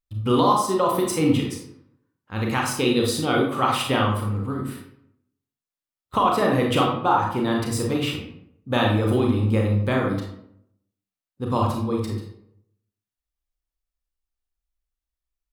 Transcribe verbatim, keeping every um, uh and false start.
blasted off its hinges, and a cascade of snow crashed down from the roof. Carter had jumped back in anticipation, barely avoiding getting buried. The party waited.